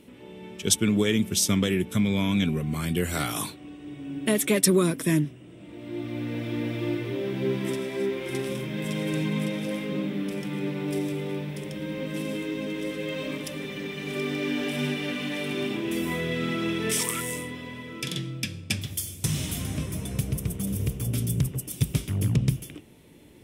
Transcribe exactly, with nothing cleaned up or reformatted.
Just been waiting for somebody to come along and remind her how. Let's get to work, then.